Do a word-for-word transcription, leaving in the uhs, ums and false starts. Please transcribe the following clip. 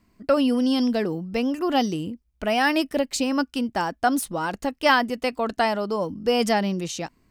Auto ಯೂನಿಯನ್‌ಗಳು ಬೆಂಗ್ಳೂರಲ್ಲಿ ಪ್ರಯಾಣಿಕ್ರ ಕ್ಷೇಮಕ್ಕಿಂತ ತಮ್ ಸ್ವಾರ್ಥಕ್ಕೇ ಆದ್ಯತೆ ಕೊಡ್ತಾ ಇರೋದು ಬೇಜಾರಿನ್ ವಿಷ್ಯ.